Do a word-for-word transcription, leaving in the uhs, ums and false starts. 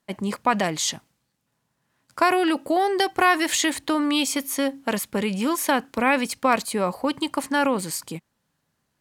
от них подальше. Король Уконда, правивший в том месяце, распорядился отправить партию охотников на розыски.